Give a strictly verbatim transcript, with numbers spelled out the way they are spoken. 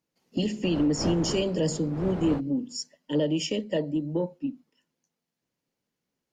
Il film si incentra su Woody e Buzz alla ricerca di Bo Peep.